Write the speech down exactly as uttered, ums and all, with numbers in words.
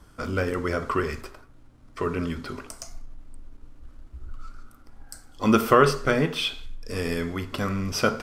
layer we have created for the new tool. On the first page, uh, we can set